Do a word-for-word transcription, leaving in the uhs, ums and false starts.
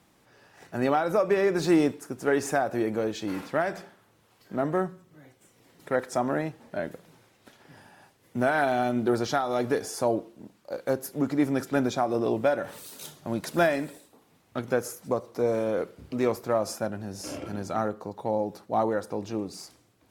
And you might as well be a Yiddish Yid. It's very sad to be a Goyish Yid, right? Remember? Right. Correct summary? Very good. Then there was a sha'ala like this. So it's, we could even explain the sha'ala a little better. And we explained, like that's what uh, Leo Strauss said in his in his article called "Why We Are Still Jews."